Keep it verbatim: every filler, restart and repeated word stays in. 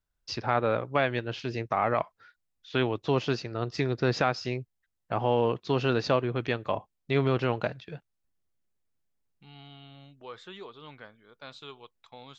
其他的外面的事情打扰，所以我做事情能静得下心，然后做事的效率会变高。你有没有这种感觉？嗯，我是有这种感觉，但是我同